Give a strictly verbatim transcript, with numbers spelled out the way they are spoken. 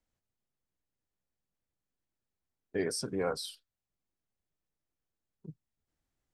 Sí, sería eso.